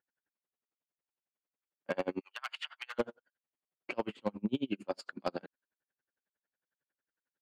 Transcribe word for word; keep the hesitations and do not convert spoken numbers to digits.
Ähm, ja, ich habe mir, glaube ich, noch nie was gemalt.